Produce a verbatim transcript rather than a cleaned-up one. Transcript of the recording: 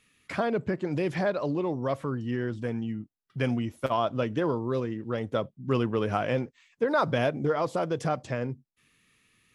kind of picking, they've had a little rougher years than you, than we thought. Like they were really ranked up really, really high, and they're not bad. They're outside the top ten.